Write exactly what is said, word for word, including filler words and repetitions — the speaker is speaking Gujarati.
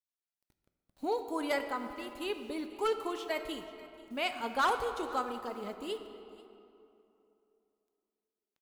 હું કુરિયર કંપનીથી બિલકુલ ખુશ નથી. મેં અગાઉથી ચૂકવણી કરી હતી.